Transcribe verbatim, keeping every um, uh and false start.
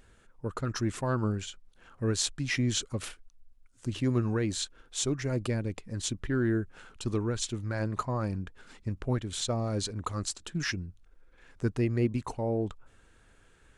or country farmers, are a species of the human race so gigantic and superior to the rest of mankind in point of size and constitution that they may be called